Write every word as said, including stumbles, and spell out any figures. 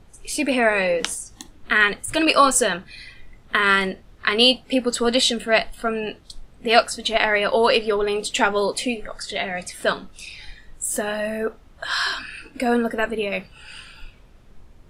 superheroes, and it's going to be awesome, and I need people to audition for it from the Oxfordshire area, or if you're willing to travel to the Oxfordshire area to film. So go and look at that video.